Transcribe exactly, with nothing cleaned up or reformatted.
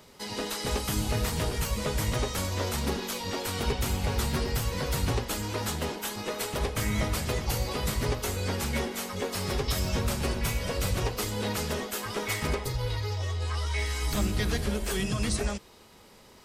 हमके देख तुई नोनी से